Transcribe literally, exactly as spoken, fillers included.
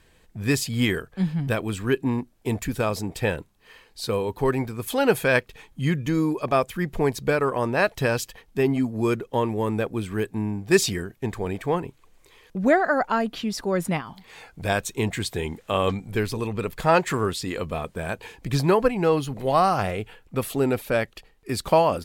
this year mm-hmm. that was written in two thousand ten. So according to the Flynn effect, you do about three points better on that test than you would on one that was written this year in twenty twenty. Where are I Q scores now? That's interesting. Um, there's a little bit of controversy about that because nobody knows why the Flynn effect is caused.